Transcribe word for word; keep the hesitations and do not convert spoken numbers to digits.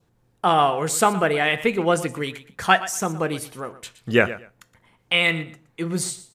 uh, or somebody, I think it was the Greek, cut somebody's throat. Yeah. And it was